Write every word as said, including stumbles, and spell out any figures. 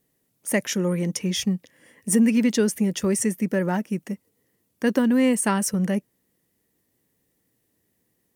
sexual orientation, ਜ਼ਿੰਦਗੀ ਵਿੱਚ ਉਸ ਦੀਆਂ ਚੋਇਸਿਸ ਦੀ ਪਰਵਾਹ ਕੀਤੇ ਤਾਂ ਤੁਹਾਨੂੰ ਇਹ ਅਹਿਸਾਸ ਹੁੰਦਾ